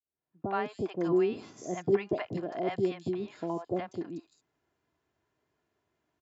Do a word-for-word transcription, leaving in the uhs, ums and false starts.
buy takeaways and bring back to the Airbnb for them to eat.